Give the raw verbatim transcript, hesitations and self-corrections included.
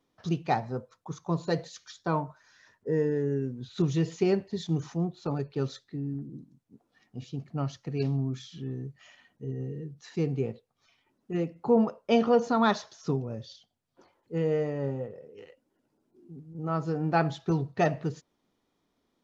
aplicável, porque os conceitos que estão uh, subjacentes, no fundo, são aqueles que, enfim, que nós queremos uh, uh, defender. Uh, como em relação às pessoas, uh, nós andamos pelo campo